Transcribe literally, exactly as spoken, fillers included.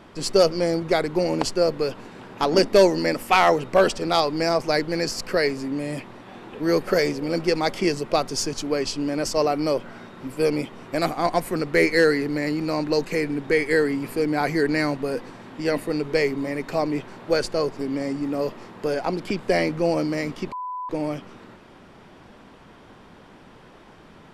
And stuff, man, we got it going and stuff, but I looked over, man, the fire was bursting out, man. I was like, man, this is crazy, man. Real crazy, man. Let me get my kids up out this situation, man. That's all I know, you feel me? And I, I'm from the Bay Area, man. You know I'm located in the Bay Area, you feel me, out here now, but yeah, I'm from the Bay, man. They call me West Oakland, man, you know. But I'm gonna keep things going, man, keep going.